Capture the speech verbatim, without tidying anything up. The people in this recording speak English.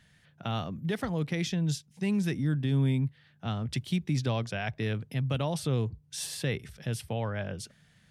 Um, different locations, things that you're doing um, to keep these dogs active, and but also safe as far as